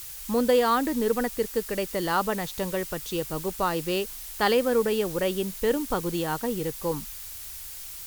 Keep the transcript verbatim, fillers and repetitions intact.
முந்தைய ஆண்டு நிறுவனத்திற்கு கிடைத்த லாப நஷ்டங்கள் பற்றிய பகுப்பாய்வே தலைவருடைய உரையின் பெரும்பகுதியாக இருக்கும்.